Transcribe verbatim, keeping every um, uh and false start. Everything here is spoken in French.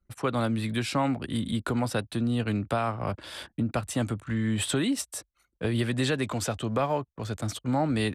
fois dans la musique de chambre, il, il commence à tenir une part, une partie un peu plus soliste. Euh, il y avait déjà des concertos baroques pour cet instrument, mais